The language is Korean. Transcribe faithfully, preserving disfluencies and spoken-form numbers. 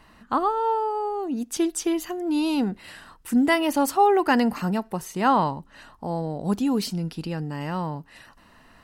아, 이칠칠삼 님. 분당에서 서울로 가는 광역버스요. 어, 어디 오시는 길이었나요?